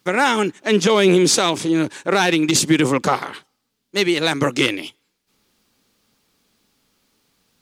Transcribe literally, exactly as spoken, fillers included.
around enjoying himself, you know, riding this beautiful car. Maybe a Lamborghini.